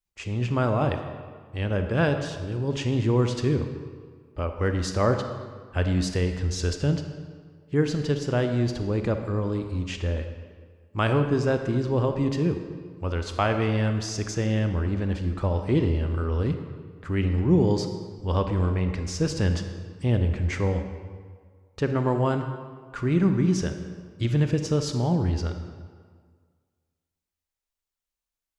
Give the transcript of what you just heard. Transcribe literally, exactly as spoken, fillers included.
changed my life, and I bet it will change yours too. But where do you start? How do you stay consistent? Here are some tips that I use to wake up early each day. My hope is that these will help you too. Whether it's five a m, six a m, or even if you call eight a m early, creating rules will help you remain consistent and in control. Tip number one, create a reason, even if it's a small reason.